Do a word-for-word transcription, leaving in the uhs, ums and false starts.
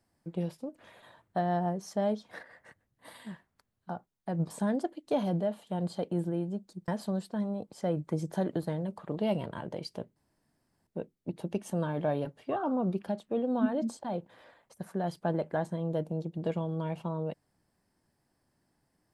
diyorsun. Ee, şey a- e, sence peki hedef yani şey izleyici kitle sonuçta hani şey dijital üzerine kuruluyor genelde işte böyle ütopik senaryolar yapıyor ama birkaç bölüm hariç şey işte flash bellekler senin dediğin gibi dronlar falan